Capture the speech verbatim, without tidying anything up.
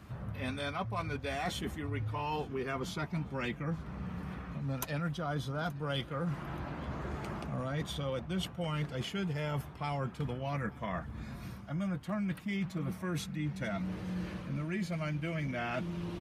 And then up on the dash, if you recall, we have a second breaker. I'm going to energize that breaker. All right, so at this point, I should have power to the water car. I'm going to turn the key to the first D ten. And the reason I'm doing that